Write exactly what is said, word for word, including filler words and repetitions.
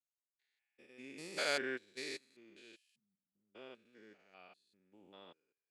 He